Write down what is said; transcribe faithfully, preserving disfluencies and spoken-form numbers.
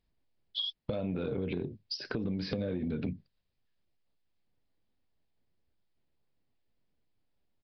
Ben de öyle sıkıldım, bir seni arayayım dedim.